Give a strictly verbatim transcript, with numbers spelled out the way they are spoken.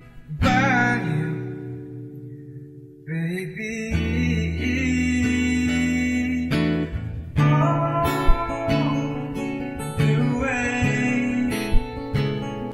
by you, baby.